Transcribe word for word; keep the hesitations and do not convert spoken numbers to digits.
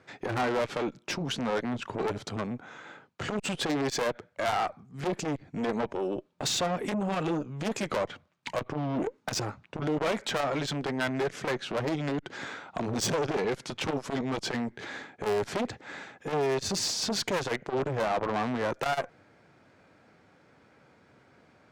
Jeg har i hvert fald tusind adgangskoder efterhånden. Pluto T V's app er virkelig nem at bruge, og så er indholdet virkelig godt. Og du, altså, du løber ikke tør, ligesom dengang Netflix var helt nyt, og man sad der efter to film og tænkte, øh, fedt, øh, så, så skal jeg så ikke bruge det her abonnement mere. Der er